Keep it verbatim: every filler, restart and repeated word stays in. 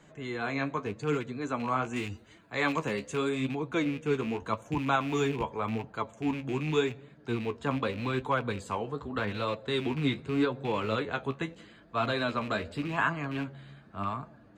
thì anh em có thể chơi được những cái dòng loa gì. Anh em có thể chơi mỗi kênh chơi được một cặp full ba mươi hoặc là một cặp full bốn mươi từ một trăm bảy mươi coil bảy mươi sáu với cục đẩy L T bốn nghìn thương hiệu của Lời Acoustic. Và đây là dòng đẩy chính hãng em nhé. Đó.